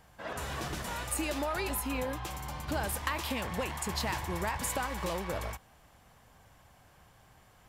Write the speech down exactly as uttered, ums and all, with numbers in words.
Tia Mowry is here. Plus, I can't wait to chat with rap star Glorilla.